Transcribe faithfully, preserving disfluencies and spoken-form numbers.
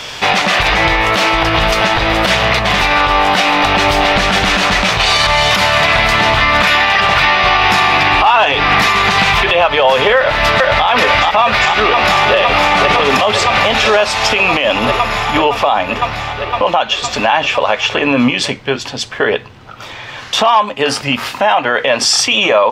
Hi, good to have you all here. I'm with Tom Struve today. One of the most interesting men you will find, well, not just in Nashville, actually, in the music business, period. Tom is the founder and C E O